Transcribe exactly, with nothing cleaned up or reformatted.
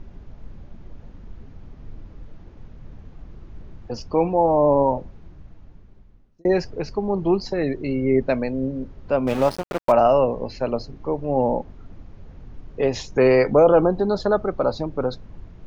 Es como, sí, es, es como un dulce y también, también lo hacen preparado, o sea, lo hacen como, este, bueno, realmente no sé la preparación, pero es